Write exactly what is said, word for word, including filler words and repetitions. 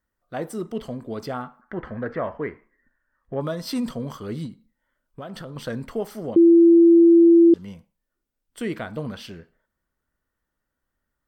来自不同国家、不同的教会，我们心同合意，完成神托付我们的使命。最感动的是，